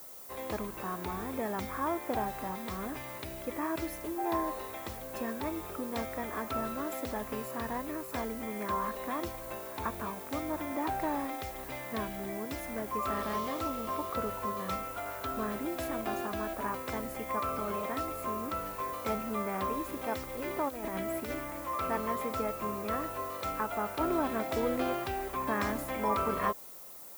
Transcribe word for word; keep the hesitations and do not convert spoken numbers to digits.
Terutama dalam hal beragama, kita harus ingat, jangan gunakan agama sebagai sarana saling menyalahkan ataupun merendahkan, namun sebagai sarana memupuk kerukunan. Mari sama-sama terapkan sikap toleransi dan hindari sikap intoleransi, karena sejatinya apapun warna kulit, ras, maupun agama